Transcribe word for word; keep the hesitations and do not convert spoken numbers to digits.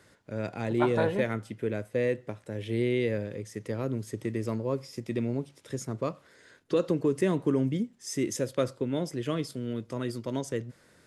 heu, Pour aller, heu, partager? faire un petit peu la fête, partager, heu, et cetera. Donc c'était des endroits qui c'était des moments qui étaient très sympas. Toi, de ton côté, en Colombie, c'est ça se passe comment? Les gens, ils sont ten ils ont tendance à être